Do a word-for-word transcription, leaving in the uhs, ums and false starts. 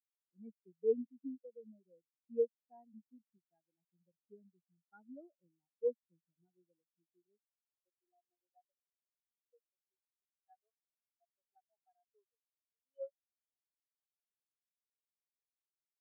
en este veinticinco de enero, fiesta litúrgica de la conversión de San Pablo, el apóstol llamado de los gentiles, porque la novedad del significado la proclamó para todos, judíos y